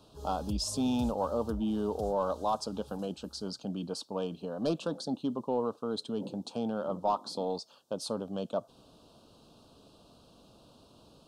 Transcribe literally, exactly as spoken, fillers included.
Uh, the scene or overview or lots of different matrices can be displayed here. A matrix in Cubicle refers to a container of voxels that sort of make up